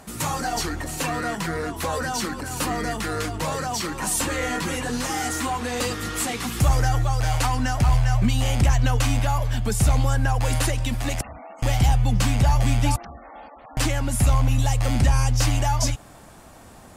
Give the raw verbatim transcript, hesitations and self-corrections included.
Photo, photo, photo, photo, photo. I swear it'll last longer if you take a photo. Oh no, me ain't got no ego, but someone always taking flicks wherever we go. These cameras on me like I'm Don Cheeto.